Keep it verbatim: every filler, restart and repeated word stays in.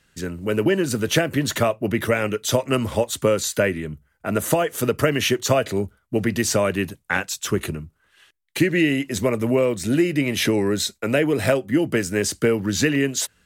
when the winners of the Champions Cup will be crowned at Tottenham Hotspur Stadium and the fight for the Premiership title will be decided at Twickenham. Q B E is one of the world's leading insurers and they will help your business build resilience